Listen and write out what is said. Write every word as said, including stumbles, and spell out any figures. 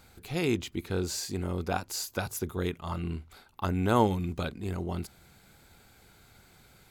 cage because, you know, that's that's the great un, unknown. But, you know, once